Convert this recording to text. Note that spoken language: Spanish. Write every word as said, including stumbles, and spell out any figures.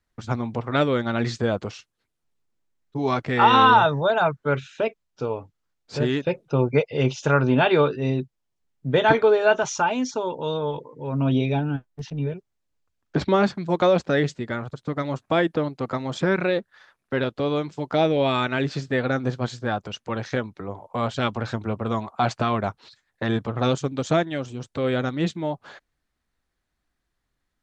Pues dando un posgrado en análisis de datos. ¿Tú a qué? Ah, buena, perfecto. Sí, Perfecto, qué extraordinario. Eh, ¿ven tú- algo de data science o, o- o no llegan a ese nivel? es más enfocado a estadística. Nosotros tocamos Python, tocamos R, pero todo enfocado a análisis de grandes bases de datos, por ejemplo. O sea, por ejemplo, perdón, hasta ahora. El posgrado son dos años, yo estoy ahora mismo